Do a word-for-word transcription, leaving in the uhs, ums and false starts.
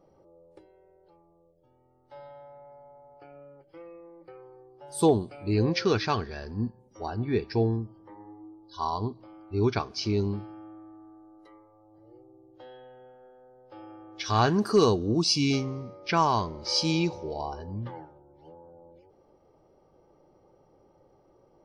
送灵澈上人还月中，唐·刘长卿。禅客无心杖西还，